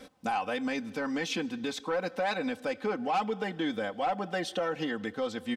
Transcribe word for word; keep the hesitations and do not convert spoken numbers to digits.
Now, they made it their mission to discredit that, and if they could, why would they do that? Why would they start here? Because if you